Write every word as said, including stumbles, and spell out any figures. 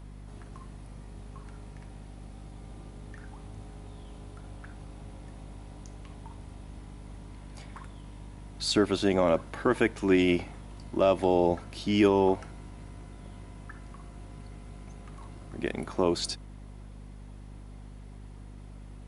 Surfacing on a perfectly level keel. We're getting close to